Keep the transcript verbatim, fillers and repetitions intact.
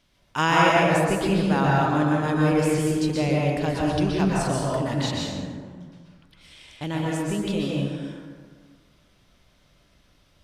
I was thinking about on my way to see you today, because we do have a soul connection. And I was thinking,